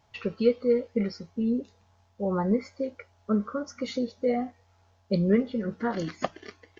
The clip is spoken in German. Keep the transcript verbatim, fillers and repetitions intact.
studierte Philosophie, Romanistik und Kunstgeschichte in München und Paris.